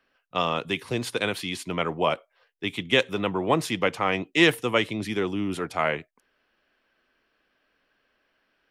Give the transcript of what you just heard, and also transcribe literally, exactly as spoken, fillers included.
uh, they clinch the N F C East no matter what. They could get the number one seed by tying if the Vikings either lose or tie.